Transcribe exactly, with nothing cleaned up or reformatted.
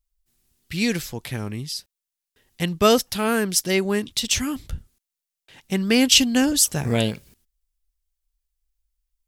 beautiful counties, and both times they went to Trump. And Manchin knows that. Right.